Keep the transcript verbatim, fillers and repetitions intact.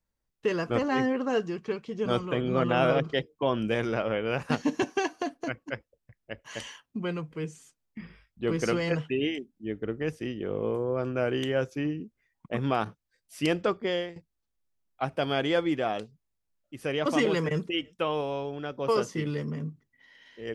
Te la No, pela de te- verdad, yo creo que yo no no lo, no tengo lo nada logro. que esconder, la verdad. Bueno, pues, Yo pues creo que suena. sí, yo creo que sí, yo andaría así. Es más, siento que hasta me haría viral y sería famoso en Posiblemente, TikTok o una cosa así. posiblemente.